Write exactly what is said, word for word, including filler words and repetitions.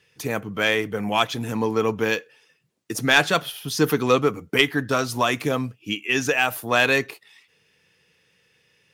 Tampa Bay. Been watching him a little bit. It's matchup specific a little bit, but Baker does like him. He is athletic.